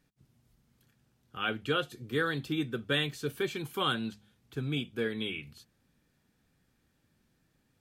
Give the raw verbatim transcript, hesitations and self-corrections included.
I've just guaranteed the bank sufficient funds to meet their needs.